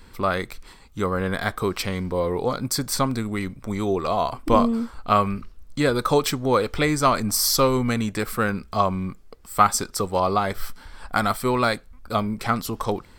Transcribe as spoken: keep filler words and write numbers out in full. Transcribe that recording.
like you're in an echo chamber, or to some degree we all are. But mm. um, yeah, the culture war, it plays out in so many different um facets of our life, and I feel like um cancel culture